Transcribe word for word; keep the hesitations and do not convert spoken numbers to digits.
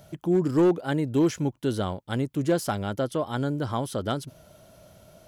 ती कूड रोग आनी दोश मुक्त जावं आनी तुज्या सांगाताचो आनंद हांव सदांच